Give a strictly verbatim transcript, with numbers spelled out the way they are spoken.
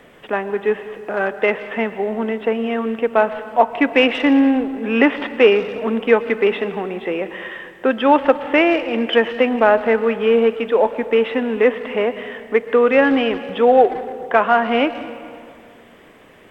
Languages test हैं वो होने चाहिए उनके पास। ऑक्यूपेशन लिस्ट पे उनकी ऑक्यूपेशन होनी चाहिए। तो जो सबसे इंटरेस्टिंग बात है वो ये है कि जो ऑक्यूपेशन लिस्ट है विक्टोरिया ने जो कहा है